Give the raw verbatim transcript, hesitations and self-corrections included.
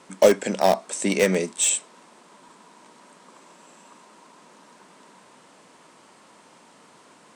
open up the image.